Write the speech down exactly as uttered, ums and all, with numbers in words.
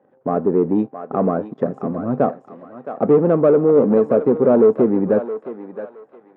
මාධ්‍යවේදී අමාල් ජයසිංහ මහතා. අපි එහෙනම් බලමු මේ සතිය පුරා ලෝකයේ විවිධ